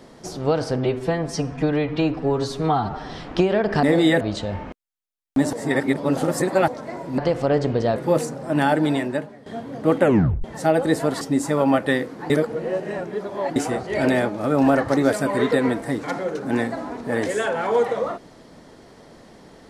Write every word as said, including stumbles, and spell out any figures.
વર્ષ defence security કોર્સમાં કેરળ ખાતે આવી છે. તે ફરજ બજાવી ફોર્સ અને આર્મીની અંદર ટોટલ સાડત્રીસ વર્ષની સેવા માટે છે અને હવે હું મારા પરિવાર સાથે રિટાયરમેન્ટ થઈ અને